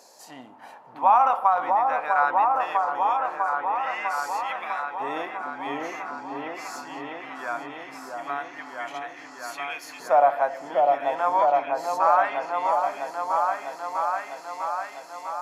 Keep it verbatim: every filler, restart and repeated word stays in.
سی دواړه خواوې دې دغې رابطې په دې سی باندې ویشو سی بیا سی باندې ویشئ سی له سی سره ختمېږي دې نه وایي